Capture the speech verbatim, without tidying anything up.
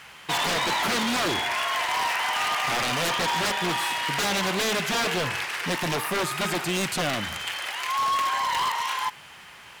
It's called The Criminal. Out on Epic Records. We're down in Atlanta, Georgia, making their first visit to E-Town.